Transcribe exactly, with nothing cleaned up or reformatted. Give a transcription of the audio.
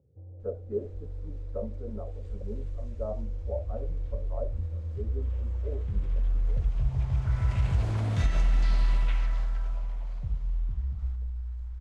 Das Geldbezug stammte nach Unternehmensangaben vor allem von reichen Familien und großen Geschäftsleuten.